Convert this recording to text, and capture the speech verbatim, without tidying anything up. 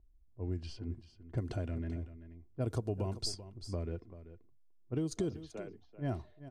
but we just didn't come tight on any. Got a couple bumps. That's about it. But it was good. Yeah.